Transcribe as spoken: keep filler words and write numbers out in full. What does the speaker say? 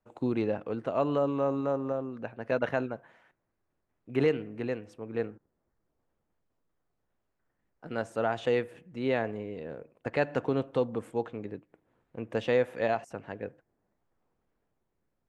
كوري ده، قلت الله الله الله الله الله، ده احنا كده دخلنا. جلين جلين اسمه جلين. انا الصراحة شايف دي يعني تكاد تكون التوب في ووكينج ديد. انت شايف ايه احسن حاجات؟